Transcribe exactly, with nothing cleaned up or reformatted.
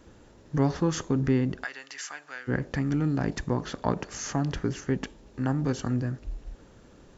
Brothels could be identified by a rectangular light box out front with written numbers on them.